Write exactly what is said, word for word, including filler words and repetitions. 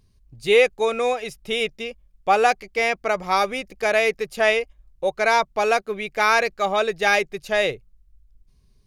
जे कोनो स्थिति पलककेँ प्रभावित करैत छै ओकरा पलक विकार कहल जाइत छै।